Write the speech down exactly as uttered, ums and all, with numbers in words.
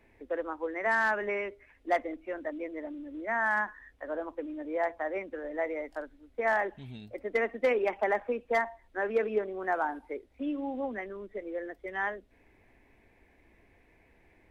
sectores más vulnerables, la atención también de la minoridad, recordemos que minoridad está dentro del área de desarrollo social, uh-huh. etcétera, etcétera, y hasta la fecha no había habido ningún avance. Sí hubo un anuncio a nivel nacional